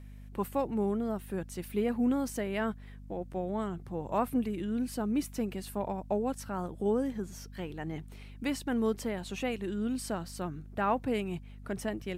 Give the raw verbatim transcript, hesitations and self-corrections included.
på få måneder ført til flere hundrede sager, hvor borgere på offentlige ydelser mistænkes for at overtræde rådighedsreglerne, hvis man modtager sociale ydelser som dagpenge, kontanthjælp